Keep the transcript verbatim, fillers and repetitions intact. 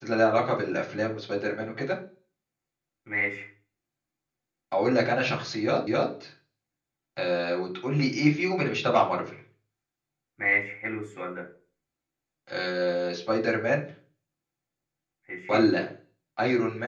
اللي لها علاقة بالأفلام وسبايدر مان وكده. ماشي. أقول لك أنا شخصيات، آه وتقول لي إيه فيهم اللي مش تبع مارفل. ماشي، حلو السؤال ده. آه سبايدر مان ماشي. ولا ايرون